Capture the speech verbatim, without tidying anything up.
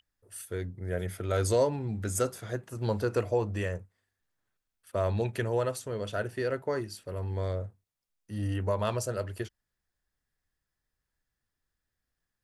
في يعني في العظام بالذات في حتة منطقة الحوض دي يعني. فممكن هو نفسه ما يبقاش عارف يقرا كويس، فلما يبقى معاه مثلا الابلكيشن.